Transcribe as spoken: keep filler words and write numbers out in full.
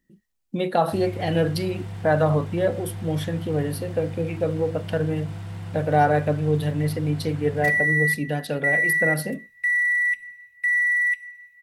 में काफी एक एनर्जी पैदा होती है उस मोशन की वजह से, क्यों- क्योंकि कभी वो पत्थर में टकरा रहा है, कभी वो झरने से नीचे गिर रहा है, कभी वो सीधा चल रहा है, इस तरह से